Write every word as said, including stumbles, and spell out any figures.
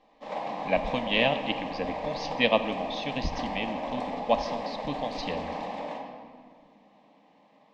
La première est que vous avez considérablement surestimé le taux de croissance potentielle.